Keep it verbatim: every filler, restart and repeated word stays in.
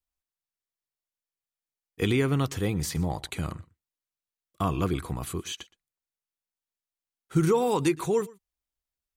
Eleverna trängs i matkön. Alla vill komma först. Hurra, det är korv!